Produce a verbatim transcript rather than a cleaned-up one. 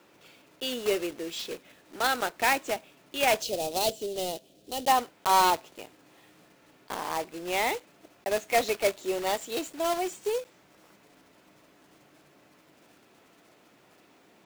И ее ведущие мама Катя и очаровательная мадам Агния. Агния, расскажи, какие у нас есть новости?